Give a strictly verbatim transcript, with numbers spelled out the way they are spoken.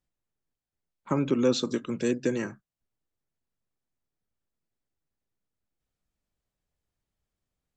الحمد لله يا صديقي، انت ايه الدنيا؟